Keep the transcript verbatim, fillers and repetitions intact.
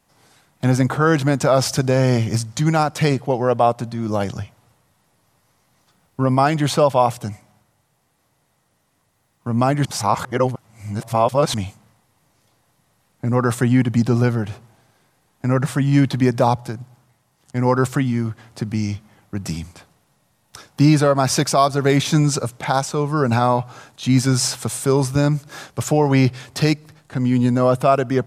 And his encouragement to us today is do not take what we're about to do lightly. Remind yourself often. Remind yourself, get over me. In order for you to be delivered, in order for you to be adopted, in order for you to be redeemed. These are my six observations of Passover and how Jesus fulfills them. Before we take communion, though, I thought it'd be